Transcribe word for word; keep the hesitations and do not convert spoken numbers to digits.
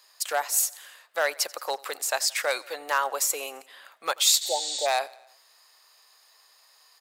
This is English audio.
stress, very typical princess trope, and now we're seeing much stronger